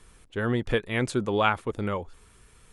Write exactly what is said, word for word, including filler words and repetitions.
Jeremy Pitt answered the laugh with an oath.